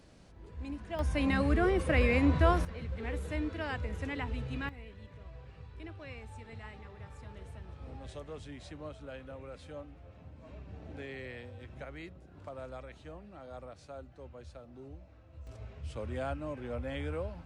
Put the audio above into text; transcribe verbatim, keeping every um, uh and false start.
Ministro, se inauguró en Fraiventos el primer centro de atención a las víctimas de delito. ¿Qué nos puede decir de la inauguración del centro? Nosotros hicimos la inauguración de CAVID para la región, Agarra Salto, Paysandú, Soriano, Río Negro,